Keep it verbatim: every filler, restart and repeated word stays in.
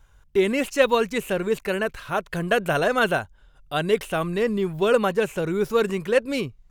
टेनिसच्या बॉलची सर्व्हिस करण्यात हातखंडाच झालाय माझा. अनेक सामने निव्वळ माझ्या सर्व्हिसवर जिंकलेत मी.